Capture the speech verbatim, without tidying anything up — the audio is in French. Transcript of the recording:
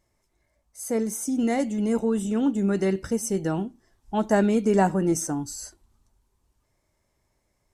Celle-ci naît d'une érosion du modèle précédent, entamée dès la Renaissance.